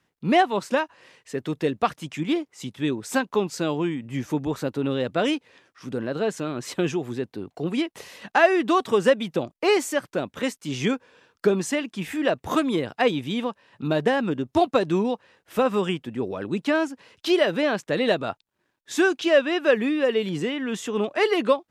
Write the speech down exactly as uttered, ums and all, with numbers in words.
Mais avant cela, cet hôtel particulier, situé au cinquante-cinq rue du Faubourg Saint-Honoré à Paris, je vous donne l'adresse hein, si un jour vous êtes conviés, a eu d'autres habitants et certains prestigieux, comme celle qui fut la première à y vivre, Madame de Pompadour, favorite du roi Louis quinze, qui l'avait installée là-bas. Ce qui avait valu à l'Élysée le surnom élégant